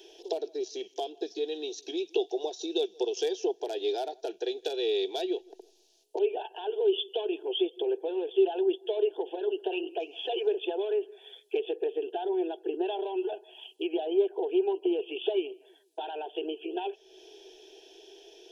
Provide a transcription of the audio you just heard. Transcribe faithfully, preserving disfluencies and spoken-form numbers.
participantes tienen inscrito? ¿Cómo ha sido el proceso para llegar hasta el treinta de mayo? Oiga, algo histórico, Sisto, le puedo decir, algo histórico. Fueron treinta y seis verseadores que se presentaron en la primera ronda y de ahí escogimos dieciséis para la semifinal.